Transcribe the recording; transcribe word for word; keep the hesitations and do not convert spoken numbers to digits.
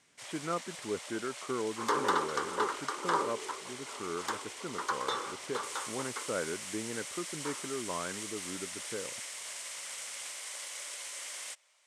should not be twisted or curled in any way, but should point up with a curve like a scimitar, the tip, when excited, being in a perpendicular line with the root of the tail.